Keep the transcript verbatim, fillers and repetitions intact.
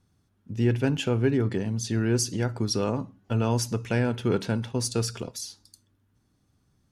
The adventure video game series Yakuza allows the player to attend hostess clubs.